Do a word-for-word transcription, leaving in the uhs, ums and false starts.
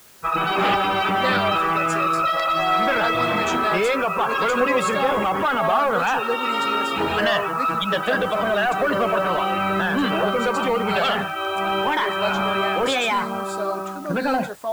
முடி வச்சிருக்கேன் உங்க அப்பா நான் பாவல அண்ணே இந்த திருட்டு பசங்களை போலீஸ்ல படுத்துறோம் ஒருத்தன் தப்பிச்சு ஓடி போயிட்டான் ஓடா ஓடியா என்னக்கா